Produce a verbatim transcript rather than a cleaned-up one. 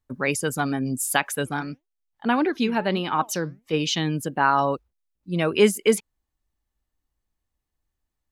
racism and sexism. And I wonder if you have any observations about, you know, is is